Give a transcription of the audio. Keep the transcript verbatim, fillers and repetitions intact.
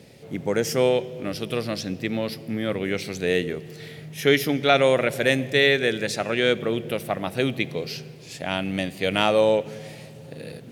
Y por eso nosotros nos sentimos muy orgullosos de ello. Sois un claro referente del desarrollo de productos farmacéuticos. Se han mencionado